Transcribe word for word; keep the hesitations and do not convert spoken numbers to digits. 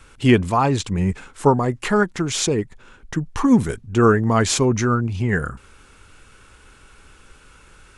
He advised me, for my character's sake, to prove it during my sojourn here.